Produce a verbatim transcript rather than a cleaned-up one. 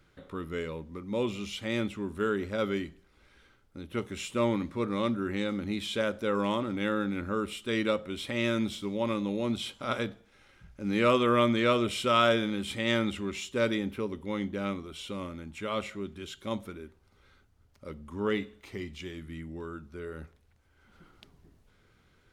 prevailed. But Moses' hands were very heavy. They took a stone and put it under him, and he sat thereon, and Aaron and Hur stayed up his hands, the one on the one side and the other on the other side, and his hands were steady until the going down of the sun. And Joshua discomfited, a great K J V word there.